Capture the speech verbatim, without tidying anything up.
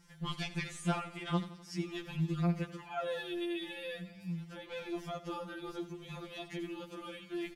Molto interessanti, no? Sì, mi è venuto anche a trovare tra i miei che ho fatto delle cose combinate, mi è anche venuto a trovare il